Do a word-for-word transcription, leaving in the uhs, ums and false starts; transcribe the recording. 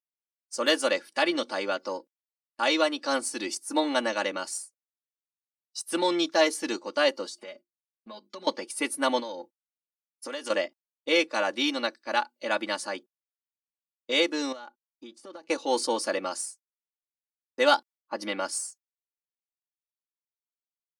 それぞれふたりの対話と対話に関する質問が流れます。質問に対する答えとして最も適切なものをそれぞれ A から ディー の中から選びなさい。英文は一度だけ放送されます。では始めます。